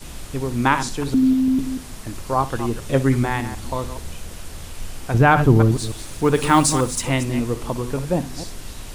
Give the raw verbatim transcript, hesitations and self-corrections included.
They were masters and property of every man in Carthage, as afterwards were the Council of Ten in the Republic of Venice.